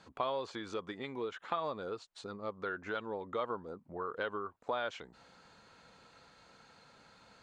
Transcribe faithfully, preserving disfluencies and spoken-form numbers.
The policies of the English colonists and of their general government were ever clashing.